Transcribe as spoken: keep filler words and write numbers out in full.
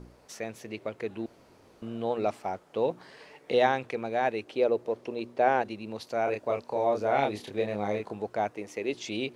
senza di qualche dubbio non l'ha fatto, e anche magari chi ha l'opportunità di dimostrare qualcosa, visto che viene magari convocato in Serie C,